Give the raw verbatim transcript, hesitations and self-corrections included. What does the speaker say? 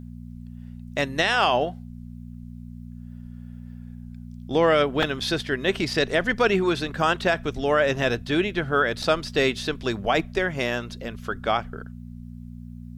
And now, Laura Wynnham's sister Nikki said everybody who was in contact with Laura and had a duty to her at some stage simply wiped their hands and forgot her.